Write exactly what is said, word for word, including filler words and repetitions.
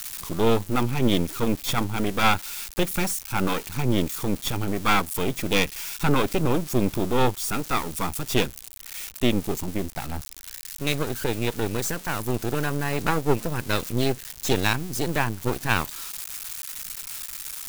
thủ đô năm hai nghìn không trăm hai mươi ba, Techfest Hà Nội hai nghìn không trăm hai mươi ba với chủ đề Hà Nội kết nối vùng thủ đô sáng tạo và phát triển. Tin của phóng viên Tạ Lan. Ngày hội khởi nghiệp đổi mới sáng tạo vùng thủ đô năm nay bao gồm các hoạt động như triển lãm, diễn đàn, hội thảo,